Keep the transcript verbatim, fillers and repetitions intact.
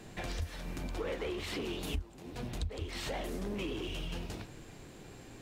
Where they see you, they send me.